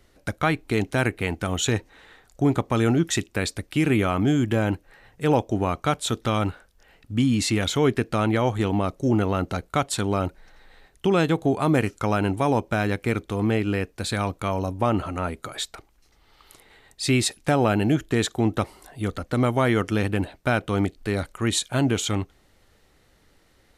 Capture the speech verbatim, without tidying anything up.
että kaikkein tärkeintä on se, kuinka paljon yksittäistä kirjaa myydään, elokuvaa katsotaan, biisiä soitetaan ja ohjelmaa kuunnellaan tai katsellaan, tulee joku amerikkalainen valopää ja kertoo meille, että se alkaa olla vanhanaikaista. Siis tällainen yhteiskunta, jota tämä Wired-lehden päätoimittaja Chris Anderson